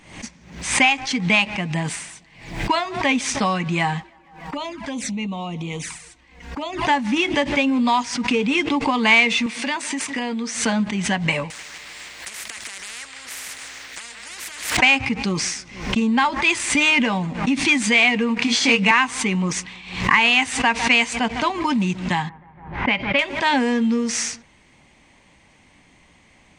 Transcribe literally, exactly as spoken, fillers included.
Sete décadas, quanta história, quantas memórias, quanta vida tem o nosso querido Colégio Franciscano Santa Isabel. Aspectos que enalteceram e fizeram que chegássemos a esta festa tão bonita. setenta anos